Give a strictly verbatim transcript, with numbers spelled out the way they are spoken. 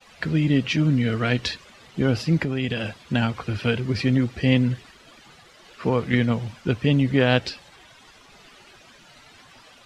Gleader Junior, right? You're a think leader now, Clifford, with your new pin. For, you know, the pin you get.